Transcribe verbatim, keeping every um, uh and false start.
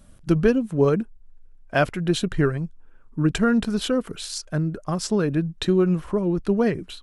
The bit of wood, after disappearing, returned to the surface and oscillated to and fro with the waves.